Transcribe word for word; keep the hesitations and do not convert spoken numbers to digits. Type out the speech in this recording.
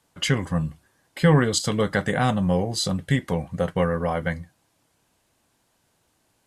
Children, curious to look at the animals and people that were arriving.